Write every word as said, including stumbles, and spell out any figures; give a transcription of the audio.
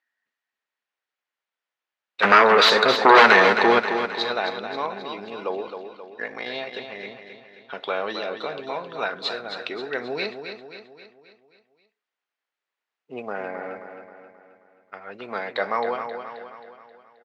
Cà Mau là sẽ có cua nè, cua sẽ làm những món ví dụ như luộc, rang me chẳng hạn. Hoặc là bây giờ có những món làm sẽ là kiểu rang muối. Nhưng mà à, nhưng mà Cà Mau á,